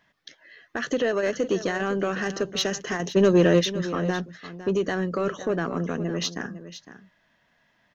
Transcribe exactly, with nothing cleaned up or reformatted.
وقتی روایت دیگران را حتی پیش از تدوین و ویرایش می‌خواندم، می‌دیدم انگار خودم آن را نوشته‌ام.